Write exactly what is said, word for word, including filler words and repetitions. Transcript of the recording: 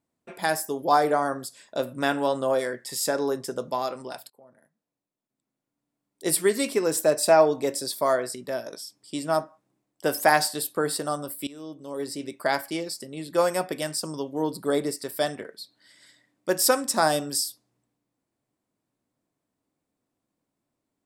past the wide arms of Manuel Neuer to settle into the bottom left corner. It's ridiculous that Saul gets as far as he does. He's not the fastest person on the field, nor is he the craftiest, and he's going up against some of the world's greatest defenders. But sometimes